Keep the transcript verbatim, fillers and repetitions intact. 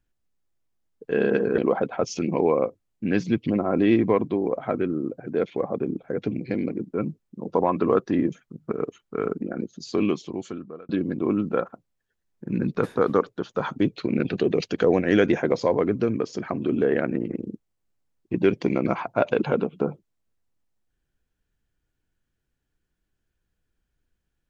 آه، الواحد حس ان هو نزلت من عليه برضو احد الاهداف واحد الحاجات المهمه جدا. وطبعا دلوقتي في في يعني في ظل ظروف البلد من دول ده، ان انت تقدر تفتح بيت وان انت تقدر تكون عيله دي حاجه صعبه جدا، بس الحمد لله يعني قدرت ان انا احقق الهدف ده.